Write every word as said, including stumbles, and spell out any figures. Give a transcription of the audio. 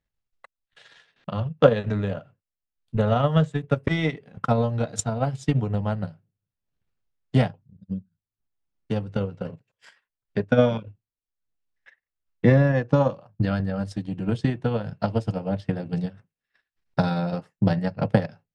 Apa ya dulu ya, udah lama sih tapi kalau nggak salah sih Buna Mana. Iya, mhm, iya betul betul. Itu ya itu zaman-zaman Suju dulu sih itu aku suka banget sih lagunya. Eee, banyak apa ya